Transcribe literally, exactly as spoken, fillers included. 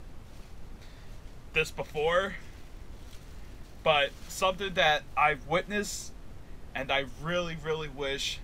this before, but something that I've witnessed and I really, really wish